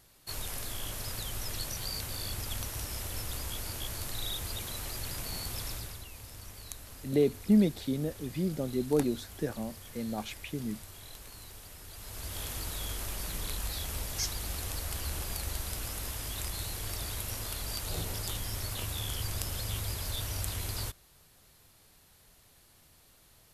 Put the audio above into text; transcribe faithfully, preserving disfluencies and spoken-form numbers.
Les pnumekins vivent dans des boyaux souterrains et marchent pieds nus.